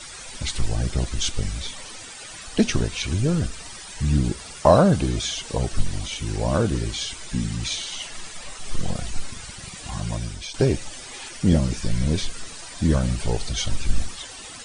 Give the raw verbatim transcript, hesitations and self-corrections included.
as the wide open space that you actually are. You are this openness, you are this peace or harmonious state. The only thing is, we are involved in something else.